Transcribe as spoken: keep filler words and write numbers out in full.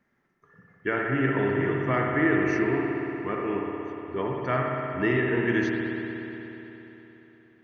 Hja hie al hiel faak bearen sjoen, mar oant dan ta nea in gryske.